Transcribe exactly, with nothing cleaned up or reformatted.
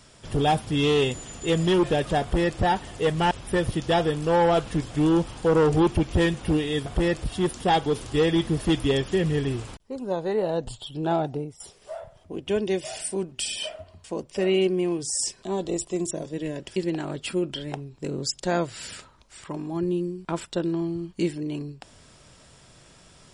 To last year, Emilda Chapeta, a man says she doesn't know what to do or who to turn to as pet. She struggles daily to feed her family. Things are very hard nowadays. We don't have food for three meals. Nowadays things are very hard. Even our children, they will starve from morning, afternoon, evening.